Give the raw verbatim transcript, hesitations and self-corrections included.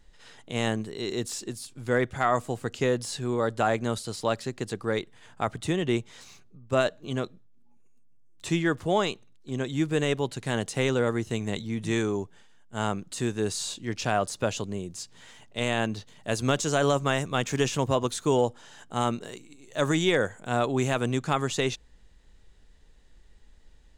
And it's it's very powerful for kids who are diagnosed dyslexic. It's a great opportunity. But, you know, to your point, you know, you've been able to kind of tailor everything that you do um, to this, your child's special needs. And as much as I love my, my traditional public school, um, every year uh, we have a new conversation.